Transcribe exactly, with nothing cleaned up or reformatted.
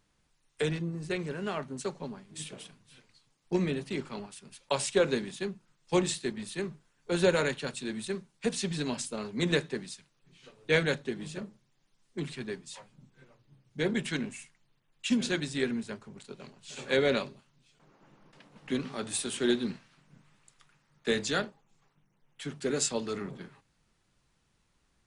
Elinizden geleni ardınıza koymayın istiyorsanız. Bu milleti yıkamazsınız. Asker de bizim, polis de bizim, özel harekatçı da bizim. Hepsi bizim aslanımız. Millet de bizim. Devlet de bizim. Ülke de bizim. Ve bütünüz. Kimse bizi yerimizden kıpırtatamaz. Evelallah. Dün hadiste söyledim. Deccal Türklere saldırır diyor.